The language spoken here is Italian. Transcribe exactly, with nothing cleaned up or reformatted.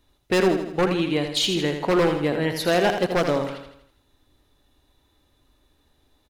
Perù, Bolivia, Cile, Colombia, Venezuela, Ecuador.